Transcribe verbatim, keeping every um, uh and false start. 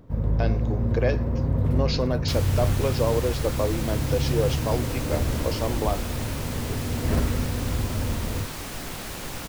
En concret, no són acceptables obres de pavimentació asfàltica o semblant.